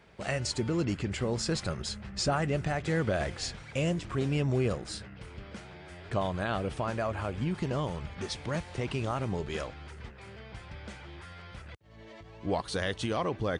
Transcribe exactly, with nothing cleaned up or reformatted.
and stability control systems, side impact airbags, and premium wheels. Call now to find out how you can own this breathtaking automobile. Waxahachie Autoplex